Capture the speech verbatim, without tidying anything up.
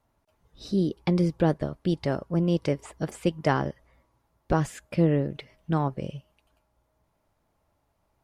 He and his brother Peter were natives of Sigdal, Buskerud, Norway.